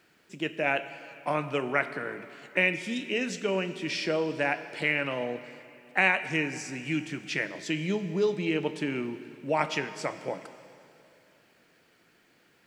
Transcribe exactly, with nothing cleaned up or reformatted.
To get that on the record. And he is going to show that panel at his YouTube channel. So you will be able to watch it at some point.